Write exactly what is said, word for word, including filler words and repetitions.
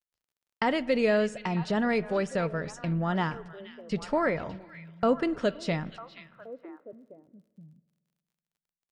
Edit videos and generate voiceovers in one app. Tutorial. Open Clipchamp.